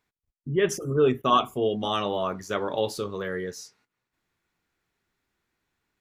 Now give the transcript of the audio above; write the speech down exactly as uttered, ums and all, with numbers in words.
He had some really thoughtful monologues that were also hilarious.